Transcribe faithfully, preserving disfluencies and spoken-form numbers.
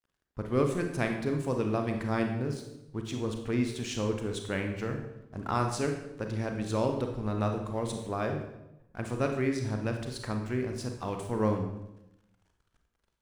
But Wilfrid thanked him for the loving kindness which he was pleased to show to a stranger, and answered that he had resolved upon another course of life, and for that reason had left his country and set out for Rome.